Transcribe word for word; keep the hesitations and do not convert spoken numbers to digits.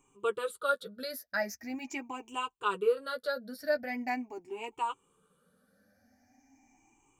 Butterscotch bliss आइसक्रीमीचे बदला कादेर्ना च्या दुसऱ्या ब्रँडान बदलूं येता?